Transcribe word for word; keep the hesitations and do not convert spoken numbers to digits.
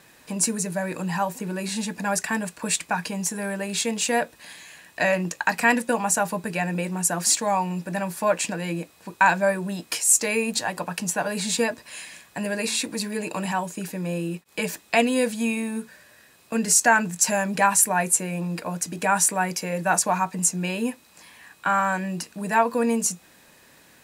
into was a very unhealthy relationship, and I was kind of pushed back into the relationship, and I kind of built myself up again and made myself strong. But then unfortunately at a very weak stage I got back into that relationship, and the relationship was really unhealthy for me. If any of you understand the term gaslighting or to be gaslighted, that's what happened to me. And without going into